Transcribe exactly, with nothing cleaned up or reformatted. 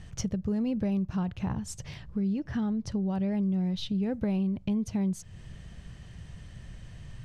to the Bloomy Brain podcast, where you come to water and nourish your brain in turns.